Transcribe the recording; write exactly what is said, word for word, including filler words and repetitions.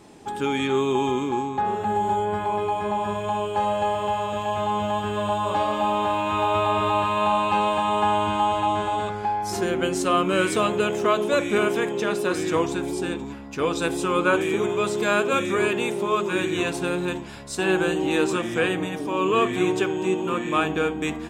To you. Seven summers on the trot were perfect, just as Joseph said. Joseph saw that food was gathered ready for the years ahead. Seven years of famine followed. Egypt did not mind a bit.